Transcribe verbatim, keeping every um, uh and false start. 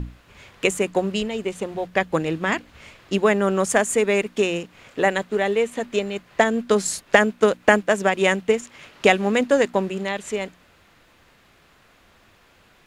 que se combina y desemboca con el mar, y bueno, nos hace ver que la naturaleza tiene tantos, tanto, tantas variantes que al momento de combinarse